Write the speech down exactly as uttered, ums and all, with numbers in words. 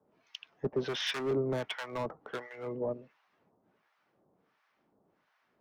It is a civil matter, not a criminal one.